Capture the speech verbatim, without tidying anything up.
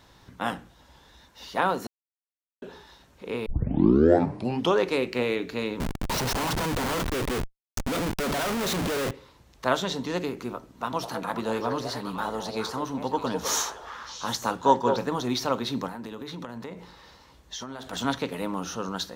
Ah, ya, eh, al punto de que, que, que estamos tan parados que, que pero parados en el sentido de parados en el sentido de que, que vamos tan rápido, de que vamos desanimados, de que estamos un poco con el uff, hasta el coco, perdemos de vista lo que es importante, y lo que es importante son las personas que queremos, son nuestras